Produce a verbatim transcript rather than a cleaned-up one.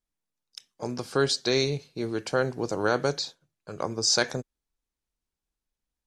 On the first day he returned with a rabbit, and on the second